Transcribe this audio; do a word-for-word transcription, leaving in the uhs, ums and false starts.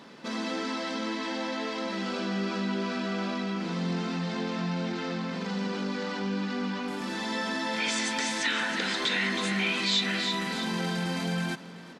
This is the sound of trance nation.